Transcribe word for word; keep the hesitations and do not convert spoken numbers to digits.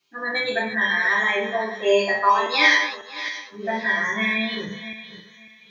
ถ้ามันไม่มีปัญหาอะไรที่โอเคแต่ตอนเนี้ยมีปัญหาไง